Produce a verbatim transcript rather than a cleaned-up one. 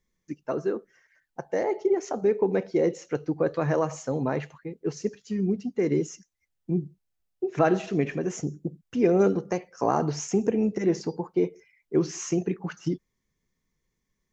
e tal. Eu até queria saber como é que é para tu, qual é a tua relação mais, porque eu sempre tive muito interesse em, em vários instrumentos, mas assim, o piano, o teclado sempre me interessou, porque eu sempre curti